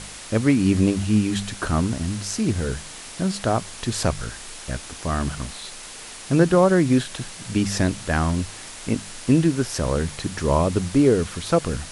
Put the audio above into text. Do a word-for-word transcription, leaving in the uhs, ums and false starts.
Every evening he used to come and see her, and stop to supper at the farmhouse. And the daughter used to be sent down in, into the cellar to draw the beer for supper.